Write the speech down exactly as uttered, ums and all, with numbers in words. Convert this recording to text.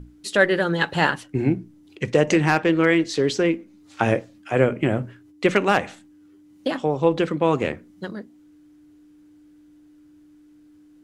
started on that path. Mm-hmm. If that didn't happen, Lorraine, seriously, I, I don't, you know, different life. Yeah. Whole, whole different ballgame. That worked.